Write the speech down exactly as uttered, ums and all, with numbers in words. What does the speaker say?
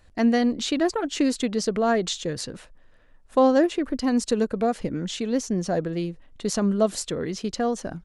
And then she does not choose to disoblige Joseph, for although she pretends to look above him, she listens, I believe, to some love stories he tells her.